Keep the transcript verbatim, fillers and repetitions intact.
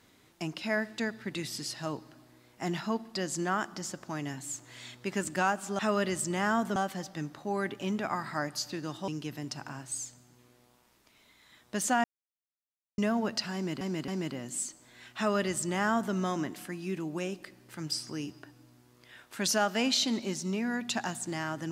And character produces hope, and hope does not disappoint us, because God's love, how it is now, the love has been poured into our hearts through the Holy Spirit given to us. Besides, you know what time it, time it is, how it is now the moment for you to wake from sleep. For salvation is nearer to us now than